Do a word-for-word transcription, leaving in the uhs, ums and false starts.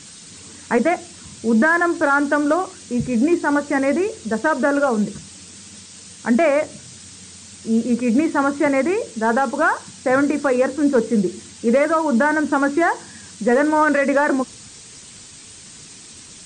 అయితే ఉద్దానం ప్రాంతంలో ఈ కిడ్నీ సమస్య అనేది దశాబ్దాలుగా ఉంది. అంటే ఈ ఈ కిడ్నీ సమస్య అనేది దాదాపుగా సెవెంటీ ఫైవ్ ఇయర్స్ నుంచి వచ్చింది. ఇదేదో ఉద్దానం సమస్య జగన్మోహన్ రెడ్డి గారు